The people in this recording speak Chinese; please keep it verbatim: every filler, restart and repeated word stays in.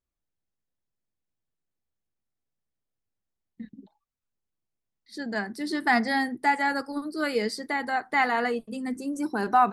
是的，就是反正大家的工作也是带到带来了一定的经济回报